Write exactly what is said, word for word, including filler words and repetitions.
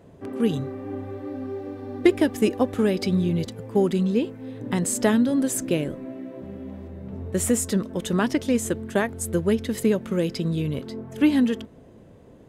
Green. Pick up the operating unit accordingly and stand on the scale. The system automatically subtracts the weight of the operating unit, three hundred